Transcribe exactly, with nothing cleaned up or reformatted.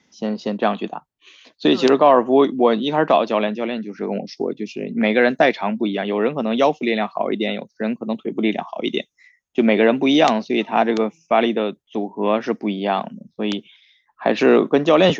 先先这样去打。所以其实高尔夫我一开始找教练，教练就是跟我说，就是每个人代偿不一样，有人可能腰腹力量好一点，有人可能腿部力量好一点，就每个人不一样，所以他这个发力的组合是不一样的，所以还是跟教练学。